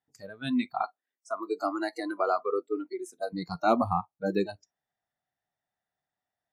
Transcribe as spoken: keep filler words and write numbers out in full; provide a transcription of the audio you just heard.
කැරවන් එකක් සමග ගමනක් යන බලාපොරොත්තු වුණු පිරිසට මේ කතා බහ වැදගත්.